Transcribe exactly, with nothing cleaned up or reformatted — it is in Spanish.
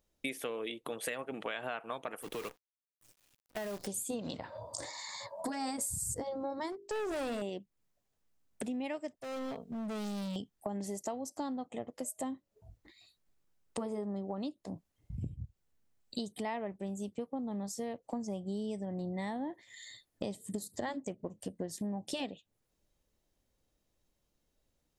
Listo, y consejo que me puedas dar, ¿no? Para el futuro. Claro que sí, mira. Pues el momento de, primero que todo, de cuando se está buscando, claro que está, pues es muy bonito. Y claro, al principio cuando no se ha conseguido ni nada, es frustrante porque pues uno quiere.